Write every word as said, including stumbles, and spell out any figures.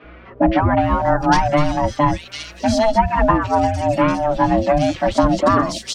Majority owner Ray Davis says he's been thinking about releasing Daniels on his duties for some time.